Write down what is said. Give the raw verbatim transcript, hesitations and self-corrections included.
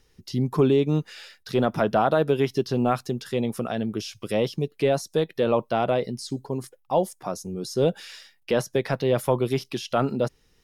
Teamkollegen. Trainer Pal Dardai berichtete nach dem Training von einem Gespräch mit Gersbeck, der laut Dardai in Zukunft aufpassen müsse. Gersbeck hatte ja vor Gericht gestanden, dass